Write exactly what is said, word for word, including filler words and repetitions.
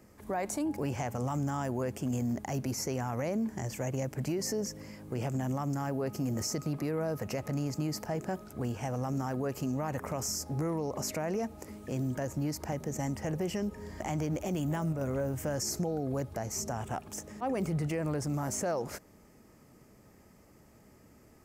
Rating. We have alumni working in A B C R N as radio producers. We have an alumni working in the Sydney Bureau of a Japanese newspaper. We have alumni working right across rural Australia in both newspapers and television, and in any number of uh, small web-based startups. I went into journalism myself.